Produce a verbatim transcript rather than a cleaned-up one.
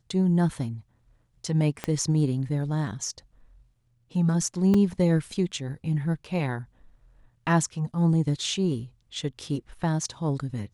do nothing to make this meeting their last. He must leave their future in her care, asking only that she should keep fast hold of it.